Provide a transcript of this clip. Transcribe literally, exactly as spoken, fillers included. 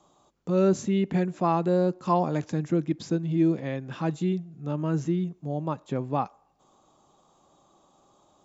Percy Pennefather Carl Alexander Gibson Hill and Haji Namazie Mohd Javad